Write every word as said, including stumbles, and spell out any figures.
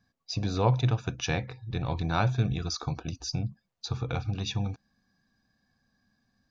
Sie besorgt jedoch für Jack den Originalfilm ihres Komplizen zur Veröffentlichung